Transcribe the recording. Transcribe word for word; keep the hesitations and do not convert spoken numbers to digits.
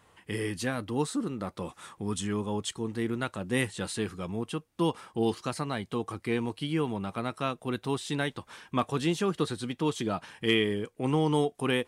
えー、じゃあどうするんだと需要が落ち込んでいる中で、じゃあ政府がもうちょっと吹かさないと家計も企業もなかなかこれ投資しないと、まあ、個人消費と設備投資が、えー、おのおのこれ